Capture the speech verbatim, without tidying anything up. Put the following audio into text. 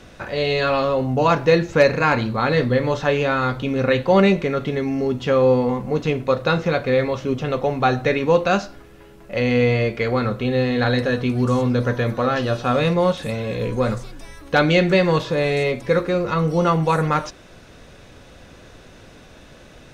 eh, a un board del Ferrari, ¿vale? Vemos ahí a Kimi Räikkönen, que no tiene mucho, mucha importancia, la que vemos luchando con Valtteri Bottas, eh, que bueno, tiene la aleta de tiburón de pretemporada, ya sabemos. Eh, bueno, también vemos, eh, creo que alguna onboard match